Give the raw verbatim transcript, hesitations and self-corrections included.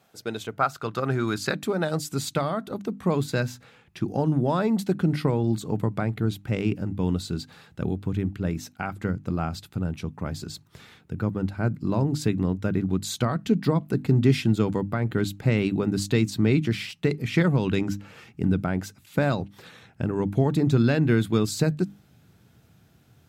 Minister Paschal Donohoe is set to announce the start of the process to unwind the controls over bankers' pay and bonuses that were put in place after the last financial crisis. The government had long signalled that it would start to drop the conditions over bankers' pay when the state's major sh- shareholdings in the banks fell. And a report into lenders will set the